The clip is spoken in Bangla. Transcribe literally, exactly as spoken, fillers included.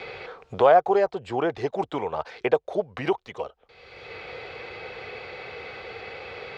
দয়া করে এত জোরে ঢেকুর তুলো না, এটা খুব বিরক্তিকর।